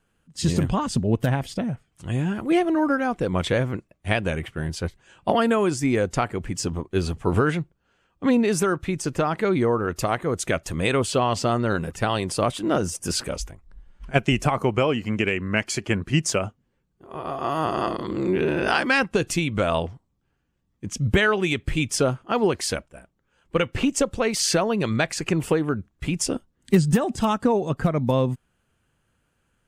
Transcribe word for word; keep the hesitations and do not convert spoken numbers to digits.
It's just yeah. impossible with the half staff. Yeah, we haven't ordered out that much. I haven't had that experience. All I know is the uh, taco pizza is a perversion. I mean, is there a pizza taco? You order a taco, it's got tomato sauce on there and Italian sauce. No, it's disgusting. At the Taco Bell, you can get a Mexican pizza. Um, I'm at the T-Bell. It's barely a pizza. I will accept that. But a pizza place selling a Mexican-flavored pizza? Is Del Taco a cut above?